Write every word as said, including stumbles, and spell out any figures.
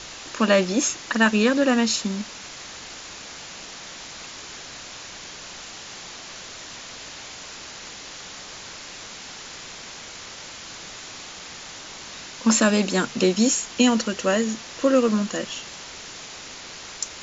pour la vis à l'arrière de la machine. Conservez bien les vis et entretoises pour le remontage.